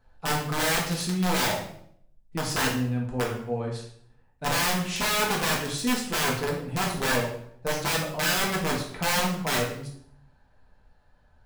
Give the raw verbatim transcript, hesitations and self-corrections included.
I'm glad to see you all, he said in an important voice, and I'm sure that our deceased relative in his will has done all of his kind partings